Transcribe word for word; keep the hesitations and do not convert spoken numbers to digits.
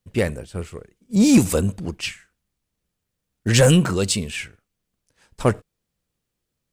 变得他说一文不值，人格尽失。他说